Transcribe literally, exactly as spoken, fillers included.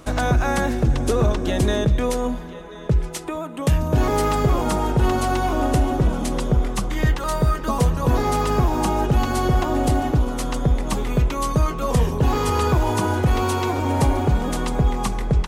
Do can I do? Do do do. You do do do. You do do.